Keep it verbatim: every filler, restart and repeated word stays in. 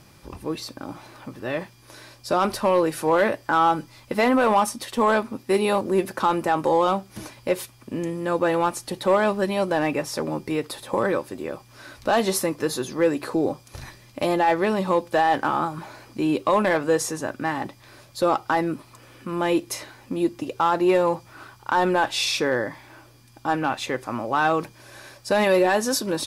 voicemail over there. So I'm totally for it. Um, if anybody wants a tutorial video, leave a comment down below. If nobody wants a tutorial video, then I guess there won't be a tutorial video. But I just think this is really cool. And I really hope that um, the owner of this isn't mad. So I might mute the audio. I'm not sure. I'm not sure if I'm allowed. So anyway, guys, this was Mister